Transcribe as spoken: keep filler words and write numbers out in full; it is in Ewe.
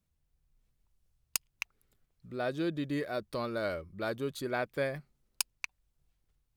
Bladzo ɖiɖi etɔ̃ le bladzo tsi la te.